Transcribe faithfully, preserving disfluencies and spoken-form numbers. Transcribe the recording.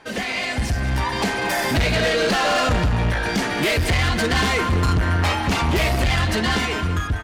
Dance, make a little love, get down tonight, get down tonight.